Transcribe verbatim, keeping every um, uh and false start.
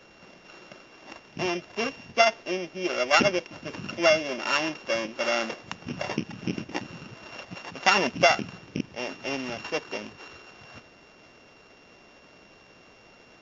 And this stuff in here, a lot of this is display in Einstein, but um, it's on the stuff in, in the system.